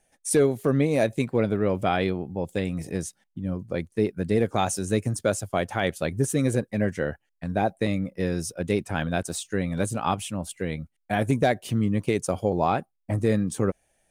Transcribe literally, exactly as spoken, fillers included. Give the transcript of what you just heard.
So for me, I think one of the real valuable things is, you know, like the, the data classes, they can specify types. Like this thing is an integer and that thing is a date time and that's a string and that's an optional string. And I think that communicates a whole lot. And then sort of